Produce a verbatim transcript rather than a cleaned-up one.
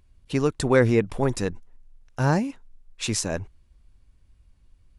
He looked to where he had pointed. "I?" she said.